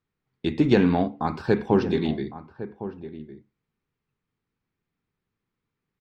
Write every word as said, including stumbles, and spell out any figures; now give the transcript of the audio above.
est également un très proche dérivé.